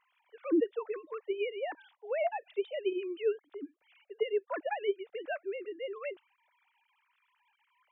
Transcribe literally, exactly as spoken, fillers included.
From the Tugamputi area, we artificially induced him. The report alleges that maybe they went